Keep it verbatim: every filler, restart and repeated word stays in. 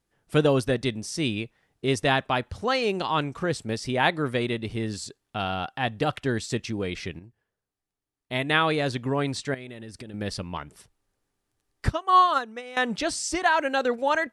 for those that didn't see, is that by playing on Christmas, he aggravated his uh, adductor situation, and now he has a groin strain and is going to miss a month. Come on, man. Just sit out another one or